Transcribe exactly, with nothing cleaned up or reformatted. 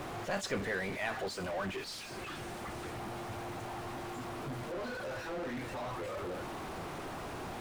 That's comparing apples and oranges. What the hell are you talking about?